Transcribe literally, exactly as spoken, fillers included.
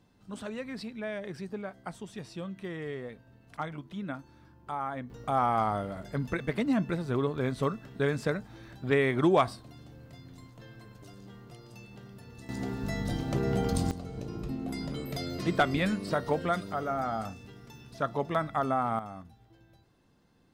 No sabía que existe la asociación que aglutina a, a empre, pequeñas empresas, seguro deben ser, deben ser de grúas. Y también se acoplan a la se acoplan a la